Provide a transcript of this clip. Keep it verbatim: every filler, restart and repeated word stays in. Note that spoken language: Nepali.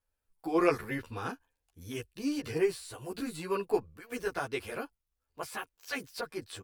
कोरल रिफमा यति धेरै समुद्री जीवनको विविधता देखेर म साँच्चै चकित छु।